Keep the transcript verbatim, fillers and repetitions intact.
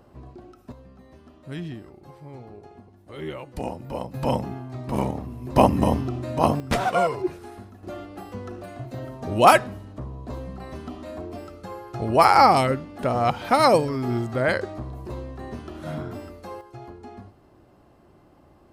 哎呦，哎呀，嘣嘣嘣嘣嘣嘣嘣 ！What? What the hell is that?